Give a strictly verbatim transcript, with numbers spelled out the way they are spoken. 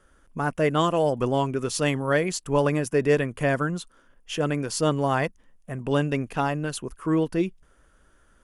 Might they not all belong to the same race, dwelling as they did in caverns, shunning the sunlight, and blending kindness with cruelty?